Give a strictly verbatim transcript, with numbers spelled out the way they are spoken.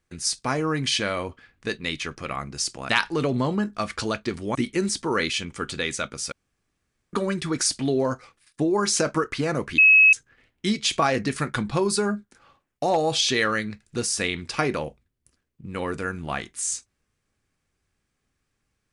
inspiring show that nature put on display. That little moment of collective one, the inspiration for today's episode. We're going to explore four separate piano pieces, each by a different composer, all sharing the same title, Northern Lights.